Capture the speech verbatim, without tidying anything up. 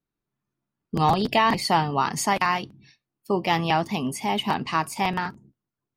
我依家喺上環西街，附近有停車場泊車嗎